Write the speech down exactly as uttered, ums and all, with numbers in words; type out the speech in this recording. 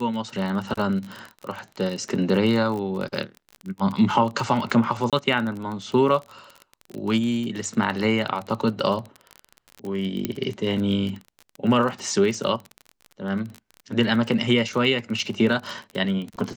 جوه مصر، يعني مثلا رحت اسكندرية ومحا- كف- كمحافظات، يعني المنصورة والإسماعيلية أعتقد اه وإيه تاني، ومرة رحت السويس اه. تمام. دي الأماكن هي شوية مش كتيرة، يعني كنت